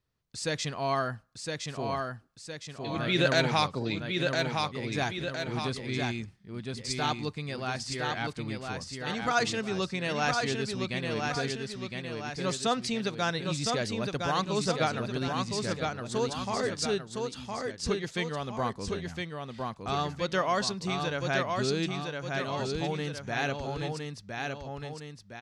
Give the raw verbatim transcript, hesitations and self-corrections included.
Section R, Section Four. R, Section Four. It would be the ad hoc league. It would be the ad hoc league. Exactly. It would just be. It would just be. Stop looking at last year after week four. And you probably shouldn't be looking at last year this week anyway. Last year this week anyway. You know, some teams have gotten an easy schedule. Like the Broncos have gotten a really easy schedule. So it's hard to. So it's hard to put your finger on the Broncos. Put your finger on the Broncos. Um, but there are some teams that have had good. Teams that have had opponents, bad opponents, bad opponents, bad.